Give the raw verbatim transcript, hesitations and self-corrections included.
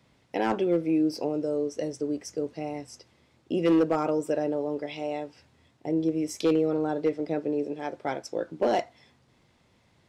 And I'll do reviews on those as the weeks go past. Even the bottles that I no longer have. I can give you a skinny on a lot of different companies and how the products work. But